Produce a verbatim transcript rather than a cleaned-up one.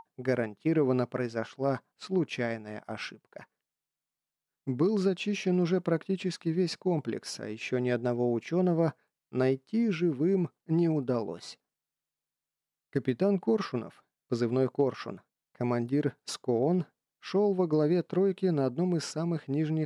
Гарантированно произошла случайная ошибка. Был зачищен уже практически весь комплекс, а еще ни одного ученого найти живым не удалось. Капитан Коршунов, позывной Коршун, командир СКООН, шел во главе тройки на одном из самых нижних